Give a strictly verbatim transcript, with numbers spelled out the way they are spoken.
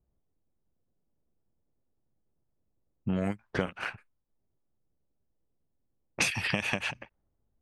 Muito.